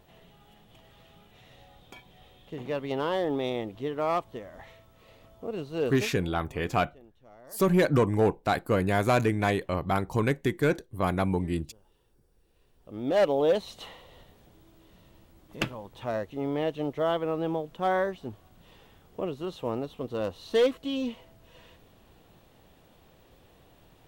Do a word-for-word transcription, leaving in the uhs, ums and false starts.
Because you got to be an Iron Man to get it off there. What is this? Christian làm thế thật. Xuất hiện đột ngột tại cửa nhà gia đình này ở bang Connecticut vào năm một nghìn. A metalist. That old tire. Can you imagine driving on them old tires? And what is this one? This one's a safety.